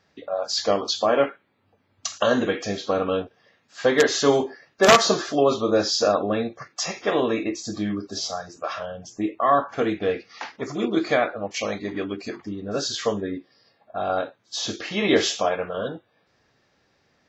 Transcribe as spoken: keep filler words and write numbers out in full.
uh, Scarlet Spider and the Big Time Spider-Man figure. So there are some flaws with this uh, line, particularly it's to do with the size of the hands. They are pretty big. If we look at, and I'll try and give you a look at the, now this is from the uh, Superior Spider-Man.